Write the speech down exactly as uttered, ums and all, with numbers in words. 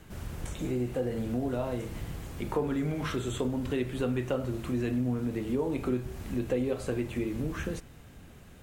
les états d'animaux là, et, et comme les mouches se sont montrées les plus embêtantes de tous les animaux, même des lions, et que le, le tailleur savait tuer les mouches,